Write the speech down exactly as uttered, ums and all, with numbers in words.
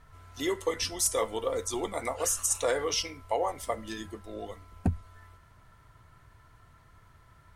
Leopold Schuster wurde als Sohn einer oststeirischen Bauernfamilie geboren.